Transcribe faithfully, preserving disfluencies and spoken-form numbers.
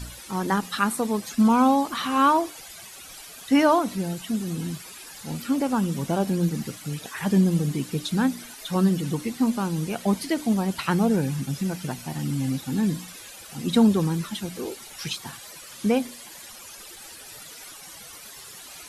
어, not possible tomorrow. How? 돼요, 돼요, 충분히. 뭐 상대방이 못 알아듣는 분도 있고 알아듣는 분도 있겠지만 저는 좀 높게 평가하는 게 어찌됐건 간에 단어를 한번 생각해 봤다라는 면에서는 어, 이 정도만 하셔도 굿이다. 네.